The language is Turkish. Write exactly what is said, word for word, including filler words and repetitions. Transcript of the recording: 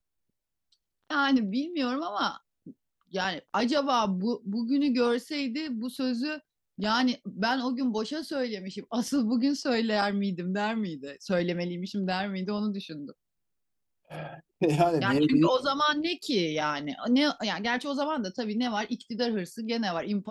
Yani bilmiyorum ama yani acaba bu bugünü görseydi bu sözü, yani ben o gün boşa söylemişim. Asıl bugün söyler miydim der miydi? Söylemeliymişim der miydi onu düşündüm. Yani Yani çünkü diyebilir. o zaman ne ki yani ne yani gerçi o zaman da tabii ne var? İktidar hırsı gene var.